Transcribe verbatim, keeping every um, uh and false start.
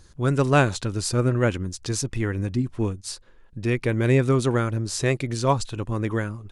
When the last of the Southern regiments disappeared in the deep woods, Dick and many of those around him sank exhausted upon the ground.